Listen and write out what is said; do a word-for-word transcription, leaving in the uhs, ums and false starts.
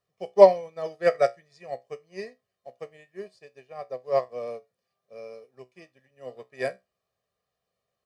Pourquoi on a ouvert la Tunisie en premier? En premier lieu, c'est déjà d'avoir euh, euh, l'O K de l'Union européenne.